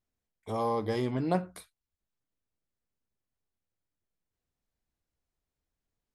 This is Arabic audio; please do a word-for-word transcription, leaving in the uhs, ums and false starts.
اه جاي منك.